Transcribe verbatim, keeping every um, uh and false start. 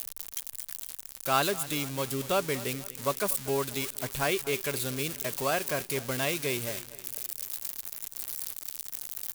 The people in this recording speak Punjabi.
ਕਾਲਜ ਦੀ ਮੌਜੂਦਾ ਬਿਲਡਿੰਗ ਵਕਫ ਬੋਰਡ ਦੀ ਅਠਾਈ ਏਕੜ ਜ਼ਮੀਨ ਐਕਵਾਇਰ ਕਰਕੇ ਬਣਾਈ ਗਈ ਹੈ।